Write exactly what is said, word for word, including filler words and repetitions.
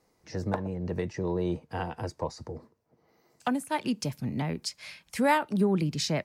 as many individually uh, as possible. On a slightly different note, throughout your leadership,